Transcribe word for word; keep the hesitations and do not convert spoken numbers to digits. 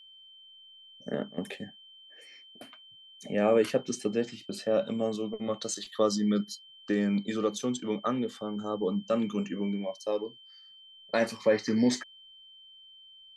Ja, okay. Ja, aber ich habe das tatsächlich bisher immer so gemacht, dass ich quasi mit den Isolationsübungen angefangen habe und dann Grundübungen gemacht habe. Einfach weil ich den Muskel